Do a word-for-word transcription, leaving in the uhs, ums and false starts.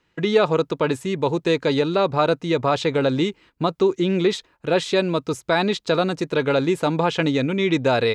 ಒಡಿಯಾ ಹೊರತುಪಡಿಸಿ ಬಹುತೇಕ ಎಲ್ಲಾ ಭಾರತೀಯ ಭಾಷೆಗಳಲ್ಲಿ ಮತ್ತು ಇಂಗ್ಲಿಷ್, ರಷ್ಯನ್ ಮತ್ತು ಸ್ಪ್ಯಾನಿಷ್ ಚಲನಚಿತ್ರಗಳಲ್ಲಿ ಸಂಭಾಷಣೆಯನ್ನು ನೀಡಿದ್ದಾರೆ.